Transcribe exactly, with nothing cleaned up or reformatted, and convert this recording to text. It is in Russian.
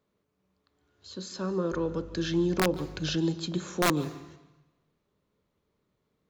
все самое робот ты же не робот ты же на телефоне